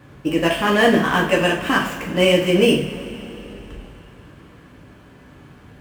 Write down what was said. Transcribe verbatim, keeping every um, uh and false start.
Gyda'r rhan yna ar gyfer y Pasg, neu ydyn ni?